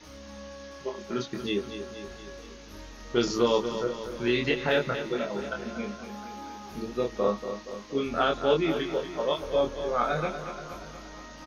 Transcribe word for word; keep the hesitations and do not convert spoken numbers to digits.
فلوس كتير بالظبط. دي دي حياتنا كلها يعني. بالظبط اه تكون قاعد فاضي، ليك وقت فراغ تقعد مع اهلك